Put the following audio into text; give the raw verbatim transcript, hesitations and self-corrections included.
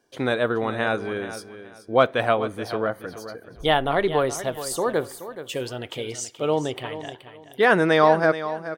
that everyone has is, what the hell is this a reference to? Yeah, and the Hardy Boys have sort of chosen a case, but only kinda. Yeah, and then they all have